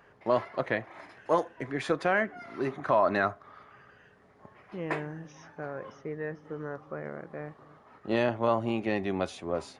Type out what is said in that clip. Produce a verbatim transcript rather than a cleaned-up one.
Well, okay. Well, if you're so tired, you can call it now. Yeah, so, see, there's another player right there. Yeah, well, he ain't gonna do much to us.